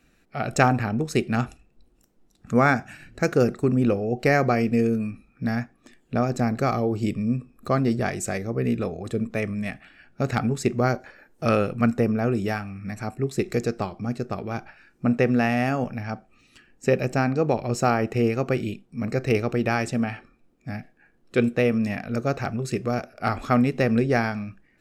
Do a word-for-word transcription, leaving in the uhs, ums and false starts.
อาจารย์ถามลูกศิษย์เนาะว่าถ้าเกิดคุณมีโหลแก้วใบหนึ่งนะแล้วอาจารย์ก็เอาหินก้อนใหญ่ๆใส่เข้าไปในโหลจนเต็มเนี่ยแล้วถามลูกศิษย์ว่าเออมันเต็มแล้วหรือยังนะครับลูกศิษย์ก็จะตอบมักจะตอบว่ามันเต็มแล้วนะครับเสร็จอาจารย์ก็บอกเอาทรายเทเข้าไปอีกมันก็เทเข้าไปได้ใช่ไหมนะจนเต็มเนี่ยแล้วก็ถามลูกศิษย์ว่าอ้าวคราวนี้เต็มหรือยัง